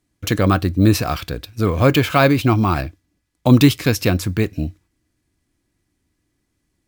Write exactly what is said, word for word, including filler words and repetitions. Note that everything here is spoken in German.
deutsche Grammatik missachtet. So, heute schreibe ich nochmal, um dich, Christian, zu bitten.